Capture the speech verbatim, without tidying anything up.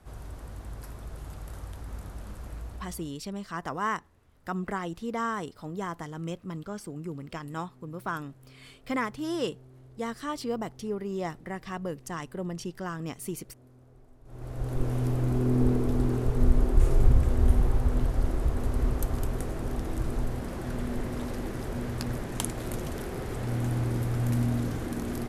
ภาษีใช่ไหมคะแต่ว่ากำไรที่ได้ของยาแต่ละเม็ดมันก็สูงอยู่เหมือนกันเนาะคุณผู้ฟังขณะที่ยาฆ่าเชื้อแบคทีเรียราคาเบิกจ่ายกรมบัญชีกลางเนี่ยสี่สิบ